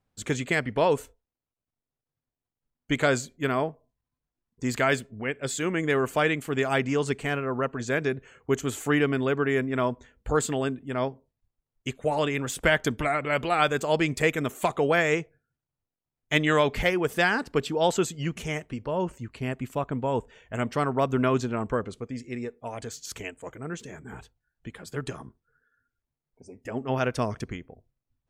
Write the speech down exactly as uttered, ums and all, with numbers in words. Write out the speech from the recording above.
because you can't be both. Because, you know, these guys went assuming they were fighting for the ideals that Canada represented, which was freedom and liberty and, you know, personal and, you know, equality and respect and blah, blah, blah. That's all being taken the fuck away. And you're okay with that, but you also, you can't be both. You can't be fucking both. And I'm trying to rub their nose in it on purpose, but these idiot autists can't fucking understand that because they're dumb. Because they don't know how to talk to people.